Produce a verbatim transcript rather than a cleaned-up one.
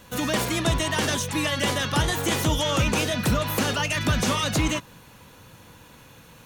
Du willst nie miteinander spielen, denn der Ball ist dir zu rot. In jedem Club verweigert man Georgie den